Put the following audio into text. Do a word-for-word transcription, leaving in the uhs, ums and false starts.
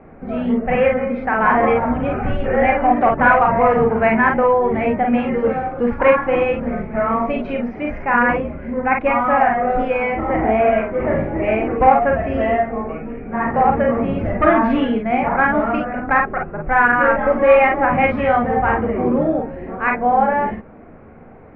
de empresas instaladas nesse município, né, com total apoio do governador, né, e também do, dos prefeitos, incentivos fiscais, para que essa, que essa é, é, possa se, possa se expandir, né, para não ficar, para poder essa região do Vale do Puru agora